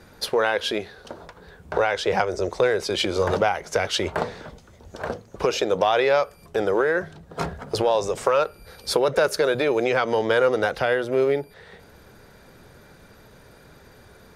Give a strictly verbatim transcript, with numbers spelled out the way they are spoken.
So we're actually, we're actually having some clearance issues on the back. It's actually pushing the body up in the rear as well as the front. So what that's going to do when you have momentum and that tire's moving,